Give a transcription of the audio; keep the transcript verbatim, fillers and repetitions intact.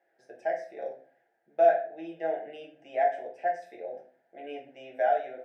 the text field, but we don't need the actual text field. We need the value of